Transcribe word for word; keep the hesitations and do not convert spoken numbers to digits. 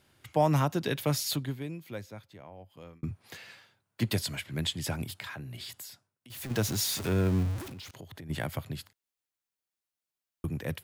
Sporn hattet, etwas zu gewinnen. Vielleicht sagt ihr auch, ähm, gibt ja zum Beispiel Menschen, die sagen, ich kann nichts. Ich finde, das ist ähm, ein Spruch, den ich einfach nicht irgendetwas